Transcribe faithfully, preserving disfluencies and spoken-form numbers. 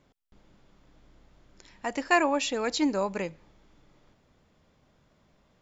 а ты хороший очень добрый